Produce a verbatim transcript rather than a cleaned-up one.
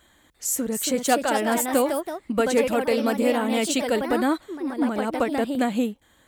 सुरक्षेच्या कारणास्तव बजेट हॉटेलमध्ये राहण्याची कल्पना मला पटत नाही.